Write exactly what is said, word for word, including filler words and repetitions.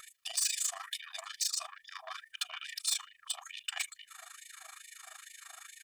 die sie vor allem viel länger zusammengearbeitet mit der Redaktion, so wie